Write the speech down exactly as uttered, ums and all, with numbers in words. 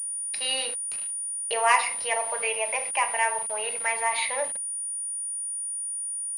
que eu acho que ela poderia até ficar brava com ele, mas a chance